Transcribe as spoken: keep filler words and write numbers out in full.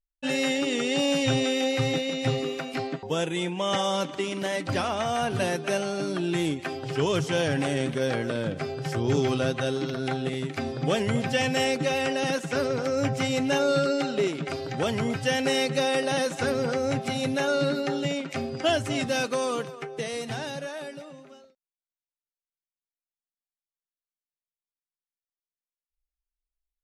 ಬರಿ ಮಾತಿನ ಜಾಲದಲ್ಲಿ ಶೋಷಣೆಗಳ ಶೂಲದಲ್ಲಿ ವಂಚನೆಗಳ ಸಂಚಿನಲ್ಲಿ ವಂಚನೆಗಳ ಸಂಚಿನಲ್ಲಿ ಹಸಿದ ಗೊಟ್ಟೆ ನರಳು.